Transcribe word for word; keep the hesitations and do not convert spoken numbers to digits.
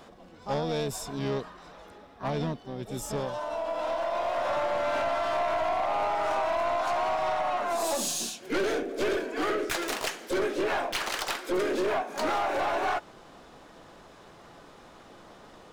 Always you, I don't know, it is so. Türkiye! Türkiye!